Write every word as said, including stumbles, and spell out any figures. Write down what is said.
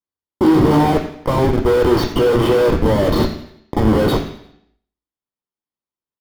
Found various treasure was